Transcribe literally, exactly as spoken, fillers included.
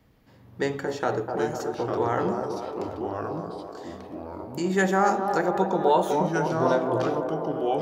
Bem encaixado com essa ponto arma. E já já, daqui a pouco eu mostro.